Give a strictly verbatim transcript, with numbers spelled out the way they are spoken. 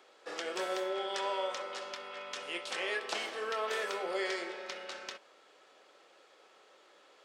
Little one, you can't keep running away.